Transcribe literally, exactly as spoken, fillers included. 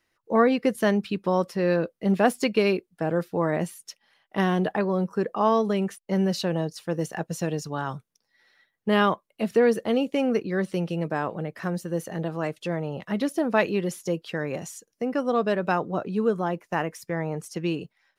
or you could send people to investigate Better Forest. And I will include all links in the show notes for this episode as well. Now, if there is anything that you're thinking about when it comes to this end-of-life journey, I just invite you to stay curious. Think a little bit about what you would like that experience to be.